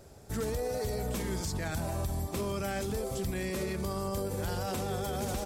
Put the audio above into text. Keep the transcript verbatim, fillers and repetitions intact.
Grave to the sky, Lord, I lift your name on high.